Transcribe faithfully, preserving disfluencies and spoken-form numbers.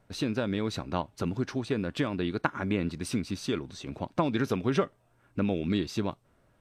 现在没有想到怎么会出现呢这样的一个大面积的信息泄露的情况，到底是怎么回事？那么我们也希望